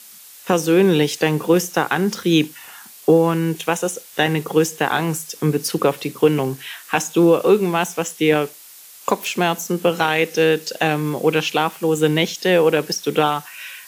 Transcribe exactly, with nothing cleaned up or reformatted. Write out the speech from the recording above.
persönlich dein größter Antrieb und was ist deine größte Angst in Bezug auf die Gründung? Hast du irgendwas, was dir Kopfschmerzen bereitet ähm, oder schlaflose Nächte oder bist du da